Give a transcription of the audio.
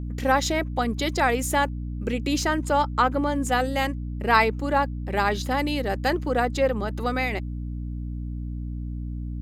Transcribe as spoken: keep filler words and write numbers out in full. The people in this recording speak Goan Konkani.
अठराशें पंचेचाळीसांत ब्रिटिशांचो आगमन जाल्ल्यान रायपूराक राजधानी रतनपूराचेर म्हत्व मेळ्ळें.